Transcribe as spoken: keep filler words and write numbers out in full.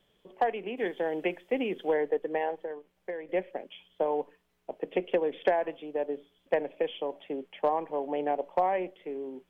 Party leaders are in big cities where the demands are very different. So a particular strategy that is beneficial to Toronto may not apply to